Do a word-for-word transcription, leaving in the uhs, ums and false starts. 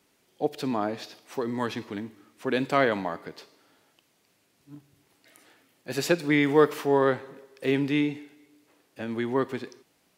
optimized for immersion cooling for the entire market. As I said, we work for A M D and we work with